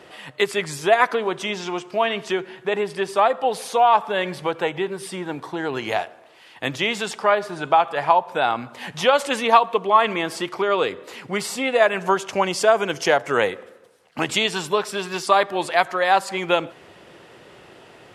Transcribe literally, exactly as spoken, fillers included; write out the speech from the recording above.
It's exactly what Jesus was pointing to, that his disciples saw things, but they didn't see them clearly yet. And Jesus Christ is about to help them, just as he helped the blind man see clearly. We see that in verse twenty-seven of chapter eight. When Jesus looks at his disciples after asking them,